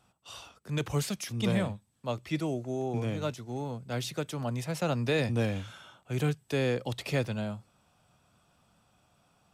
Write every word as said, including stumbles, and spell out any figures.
하, 근데 벌써 춥긴 네. 해요. 막 비도 오고 네. 해가지고 날씨가 좀 많이 쌀쌀한데 네. 이럴 때 어떻게 해야 되나요?